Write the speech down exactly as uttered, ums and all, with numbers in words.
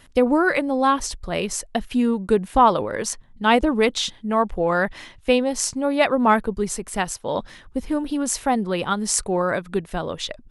There were, in the last place, a few good followers, neither rich nor poor, famous nor yet remarkably successful, with whom he was friendly on the score of good fellowship.